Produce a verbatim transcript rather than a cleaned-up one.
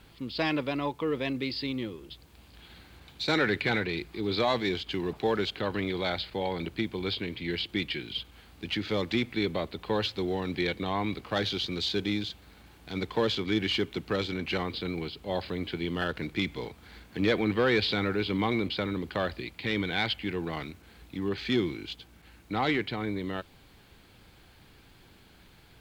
From Sander Van Oker of N B C News. Senator Kennedy, it was obvious to reporters covering you last fall and to people listening to your speeches that you felt deeply about the course of the war in Vietnam, the crisis in the cities, and the course of leadership that President Johnson was offering to the American people. And yet when various senators, among them Senator McCarthy, came and asked you to run, you refused. Now you're telling the American